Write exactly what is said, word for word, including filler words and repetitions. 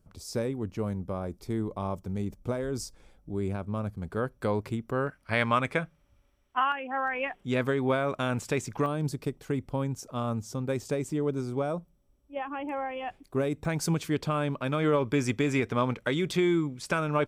to say we're joined by two of the Meath players. We have Monica McGurk, goalkeeper. Hiya, Monica. Hi, how are you? Yeah, very well. And Stacey Grimes, who kicked three points on Sunday. Stacey, you're with us as well? Yeah, hi, how are you? Great, thanks so much for your time. I know you're all busy, busy at the moment. Are you two standing right